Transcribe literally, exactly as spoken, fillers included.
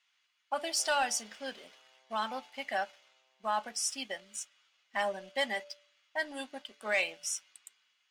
Other stars included Ronald Pickup, Robert Stephens, Alan Bennett, and Rupert Graves.